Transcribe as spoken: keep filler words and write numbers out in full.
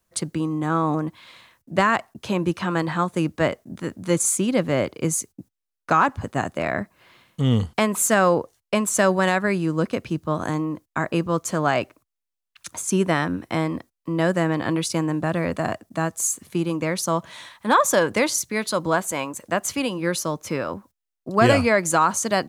to be known, that can become unhealthy. But the, the seed of it is God put that there. Mm. And so, and so whenever you look at people and are able to like see them and know them and understand them better, that that's feeding their soul. And also there's spiritual blessings that's feeding your soul too. Whether yeah. you're exhausted at